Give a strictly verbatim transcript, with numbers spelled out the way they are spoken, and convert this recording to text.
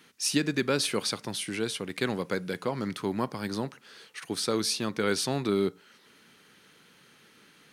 S'il y a des débats sur certains sujets sur lesquels on ne va pas être d'accord, même toi ou moi par exemple, je trouve ça aussi intéressant de...